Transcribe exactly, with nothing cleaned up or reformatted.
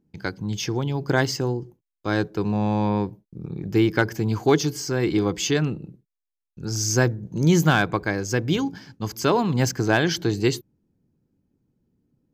никак ничего не украсил, поэтому да и как-то не хочется, и вообще за... не знаю, пока я забил, но в целом мне сказали, что здесь